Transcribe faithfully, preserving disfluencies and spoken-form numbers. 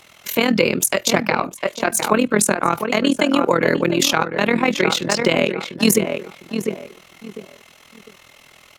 Fandames at checkout. That's twenty percent off anything you order when you shop Better Hydration today using using using